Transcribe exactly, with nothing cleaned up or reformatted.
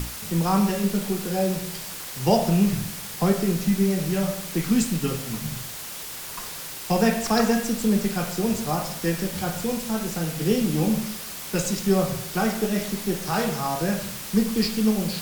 im Rahmen der interkulturellen Wochen heute in Tübingen hier begrüßen dürfen. Vorweg zwei Sätze zum Integrationsrat. Der Integrationsrat ist ein Gremium, das sich für gleichberechtigte Teilhabe, Mitbestimmung und